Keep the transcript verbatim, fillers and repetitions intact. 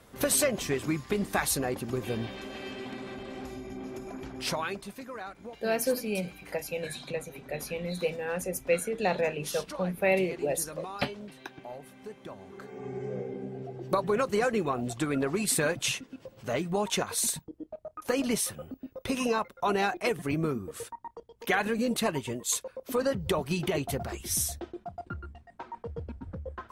For centuries we've been fascinated with them. Todas sus identificaciones y clasificaciones de nuevas especies las realizó Comfer y Westcott. But we're not the only ones doing the research. They watch us. They listen, picking up on our every move, gathering intelligence for the Doggy database.